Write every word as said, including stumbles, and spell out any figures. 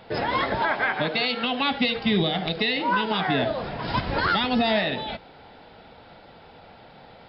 Ok, no mafia en Cuba, ok, no mafia. Vamos a ver.